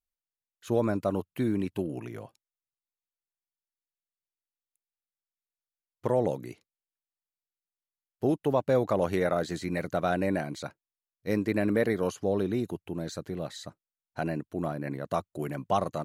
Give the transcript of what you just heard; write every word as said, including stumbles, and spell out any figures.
Suomentanut Tyyni Tuulio. Prologi. Puuttuva peukalo hieraisi sinertävää nenänsä. Entinen merirosvo oli liikuttuneessa tilassa. Hänen punainen ja takkuinen parta